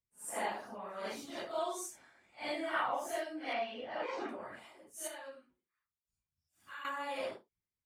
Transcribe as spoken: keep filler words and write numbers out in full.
set of core relationship goals, and then I also made a vision board. So I